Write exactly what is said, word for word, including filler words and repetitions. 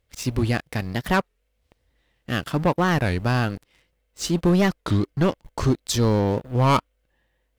ชิบุยะกันนะครับอ่าเขาบอกว่าอะไรบ้างชิบุยะกุโนะคุโจวะ